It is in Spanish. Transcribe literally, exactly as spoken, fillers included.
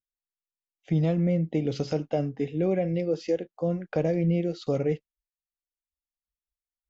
Finalmente los asaltantes logran negociar con Carabineros su arresto.